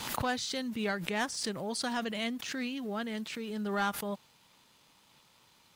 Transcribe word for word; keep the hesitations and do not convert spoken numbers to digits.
question, be our guest, and also have an entry, one entry in the raffle